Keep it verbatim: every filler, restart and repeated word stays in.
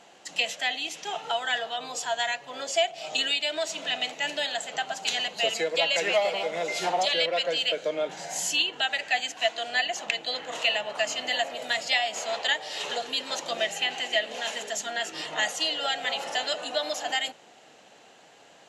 Que está listo, ahora lo vamos a dar a conocer y lo iremos implementando en las etapas que ya le, o sea, ya le pediré. Ya le pediré. Sí, va a haber calles peatonales, sobre todo porque la vocación de las mismas ya es otra. Los mismos comerciantes de algunas de estas zonas así lo han manifestado y vamos a dar en